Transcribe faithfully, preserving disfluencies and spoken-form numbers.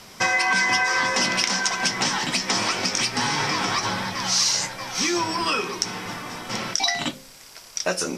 You lose. That's a